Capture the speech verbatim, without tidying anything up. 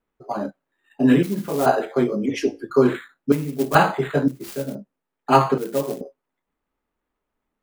the planet. And the reason for that is quite unusual, because when you go back to seventy-seven, after the double,